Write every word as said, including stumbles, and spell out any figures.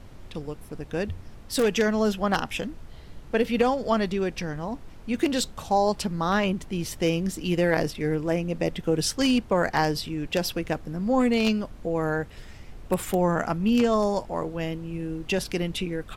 to look for the good. So a journal is one option. But if you don't want to do a journal, you can just call to mind these things either as you're laying in bed to go to sleep, or as you just wake up in the morning, or before a meal, or when you just get into your